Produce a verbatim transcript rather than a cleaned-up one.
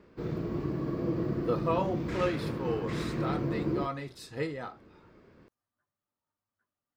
The whole police force standing on its here.